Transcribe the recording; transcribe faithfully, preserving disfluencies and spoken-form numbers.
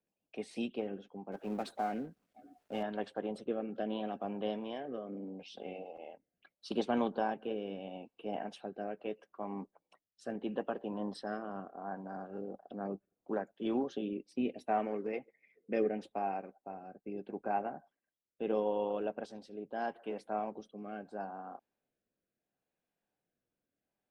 que sí, que els compartim bastant. Eh, en l'experiència que vam tenir a la pandèmia, doncs eh, sí que es va notar que, que ens faltava aquest com sentit de pertinença en el, en el col·lectiu. O sigui, sí, estava molt bé veure'ns per, per videotrucada, però la presencialitat que estàvem acostumats a